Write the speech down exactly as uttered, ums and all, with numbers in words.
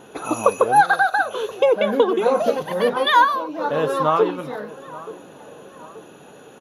Oh my goodness. No. And it's not even...